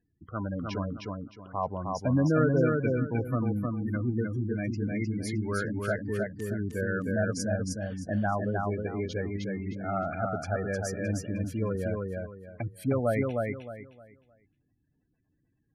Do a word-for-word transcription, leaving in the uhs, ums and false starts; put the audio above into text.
permanent joint joint problems. And then there are the, the people from, from you know, who lived in the nineteen eighties who were infected through their medicine and now live with H I V, uh, hepatitis, and hemophilia. I feel like